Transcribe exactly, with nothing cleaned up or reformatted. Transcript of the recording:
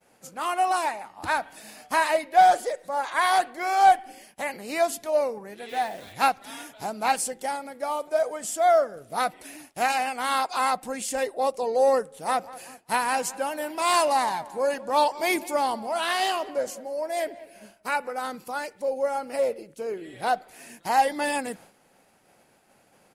It's not allowed. He does it for our good and His glory today. And that's the kind of God that we serve. And I, I appreciate what the Lord has done in my life, where He brought me from, where I am this morning. But I'm thankful where I'm headed to. Amen.